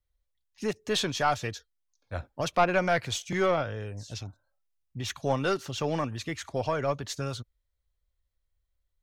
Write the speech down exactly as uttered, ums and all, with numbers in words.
Det, det synes jeg er fedt. Ja. Også bare det der med at kan styre, øh, altså vi skruer ned for zonerne, vi skal ikke skrue højt op et sted, så